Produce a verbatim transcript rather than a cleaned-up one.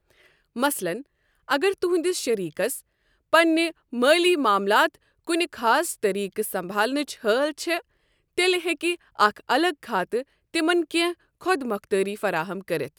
مثلاً، اگر تُہنٛدِس شریٖکس پنٕنہِ مٲلی معاملات کُنہِ خاص طریقہٕ سمبھالنٕچ ہٲل چھےٚ، تیٚلہِ ہیٚکہِ اکھ الگ کھاتہٕ تِمن کینٛہہ خۄد مۄختٲری فراہم کٔرِتھ۔